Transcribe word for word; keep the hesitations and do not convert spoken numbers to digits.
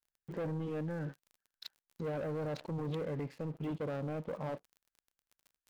करनी है ना यार। अगर आपको मुझे एडिक्शन फ्री कराना है तो आप